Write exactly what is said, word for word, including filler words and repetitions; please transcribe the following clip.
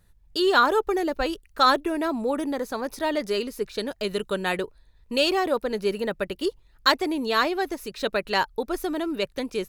ఈ ఆరోపణలపై కార్డొనా మూడున్నర సంవత్సరాల జైలు శిక్షను ఎదుర్కొన్నాడు, నేరారోపణ జరిగినప్పటికీ, అతని న్యాయవాది శిక్ష పట్ల ఉపశమనం వ్యక్తం చేశారు.